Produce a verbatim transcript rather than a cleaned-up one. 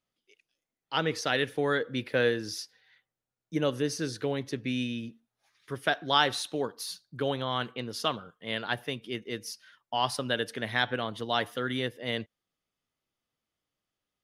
I'm excited for it because, you know, this is going to be prof- live sports going on in the summer. And I think it, it's awesome that it's going to happen on July thirtieth. And